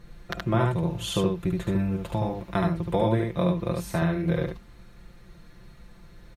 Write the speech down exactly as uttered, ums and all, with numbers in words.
Metal showed between the top and the body of the sandy.